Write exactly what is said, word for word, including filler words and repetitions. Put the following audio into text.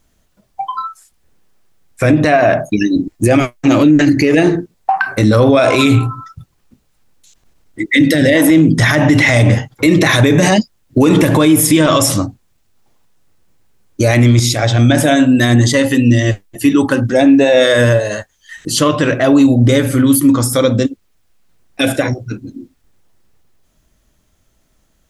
فانت يعني زي ما احنا قلنا كده، اللي هو ايه، انت لازم تحدد حاجه انت حاببها وانت كويس فيها اصلا. يعني مش عشان مثلا انا شايف ان في لوكال براند آه، شاطر قوي وجايب فلوس مكسره الدنيا، افتح.